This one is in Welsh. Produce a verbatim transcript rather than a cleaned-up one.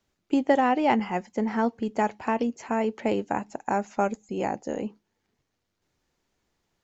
Bydd yr arian hefyd yn helpu darparu tai preifat a fforddiadwy.